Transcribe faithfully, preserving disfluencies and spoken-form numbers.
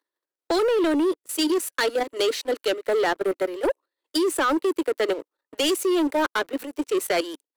పూణేలోని CSIR national chemical ల్యాబొరేటరీలో ఈ సాంకేతికతను దేశీయంగా అభివృద్ధి చేశాయి.